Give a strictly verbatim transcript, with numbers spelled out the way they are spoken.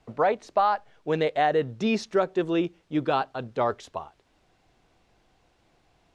a bright spot. When they added destructively, you got a dark spot.